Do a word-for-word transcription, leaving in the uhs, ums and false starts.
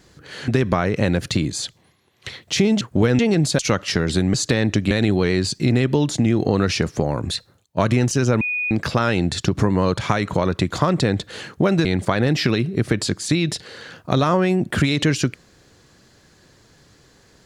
They buy N F Ts. Change wedging in structures in stand to many ways enables new ownership forms. Audiences are inclined to promote high-quality content when they gain financially if it succeeds, allowing creators to